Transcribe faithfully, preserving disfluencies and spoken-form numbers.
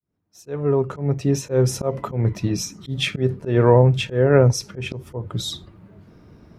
Several committees have subcommittees, each with their own chair and special focus.